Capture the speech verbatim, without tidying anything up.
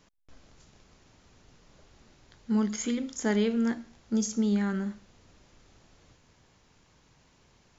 мультфильм царевна несмеяна